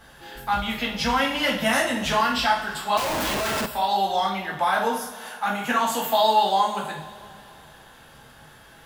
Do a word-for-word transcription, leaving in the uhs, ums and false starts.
Um, you can join me again in John chapter twelve if you'd like to follow along in your Bibles. Um, you can also follow along with the